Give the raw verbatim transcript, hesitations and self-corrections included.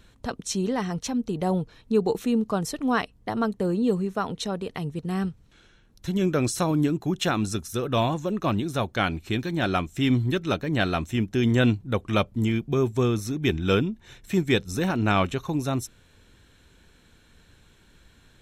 thậm chí là hàng trăm tỷ đồng, nhiều bộ phim còn xuất ngoại đã mang tới nhiều hy vọng cho điện ảnh Việt Nam. Thế nhưng đằng sau những cú chạm rực rỡ đó vẫn còn những rào cản khiến các nhà làm phim, nhất là các nhà làm phim tư nhân, độc lập như bơ vơ giữa biển lớn. Phim Việt giới hạn nào cho không gian